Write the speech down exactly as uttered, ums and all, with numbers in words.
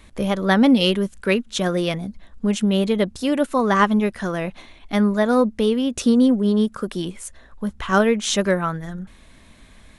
They had lemonade with grape jelly in it, which made it a beautiful lavender color, and little baby teeny weeny cookies with powdered sugar on them.